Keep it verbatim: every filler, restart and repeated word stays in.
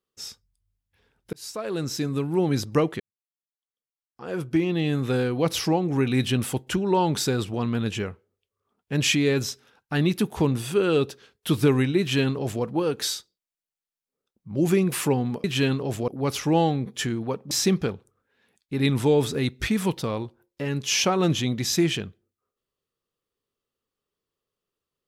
The silence in the room is broken. "I've been in the what's wrong religion for too long," says one manager. And she adds, "I need to convert to the religion of what works." Moving from religion of what, what's wrong to what's simple. It involves a pivotal and challenging decision.